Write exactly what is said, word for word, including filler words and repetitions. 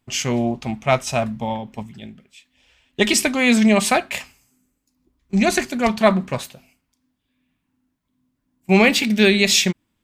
skończył tą pracę, bo powinien być. Jaki z tego jest wniosek? Wniosek tego autora był prosty. W momencie, gdy jest się